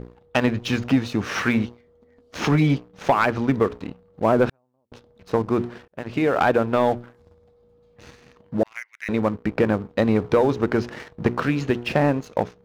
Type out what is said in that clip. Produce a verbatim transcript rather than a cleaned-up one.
and it just gives you free free five liberty. Why the hell not? It's all good. And here I don't know why would anyone pick any of, any of those, because decrease the chance of